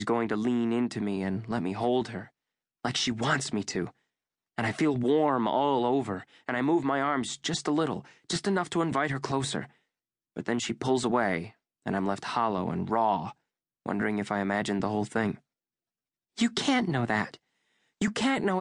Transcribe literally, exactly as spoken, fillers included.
going to lean into me and let me hold her, like she wants me to, and I feel warm all over, and I move my arms just a little, just enough to invite her closer. But then she pulls away, and I'm left hollow and raw, wondering if I imagined the whole thing. You can't know that. You can't know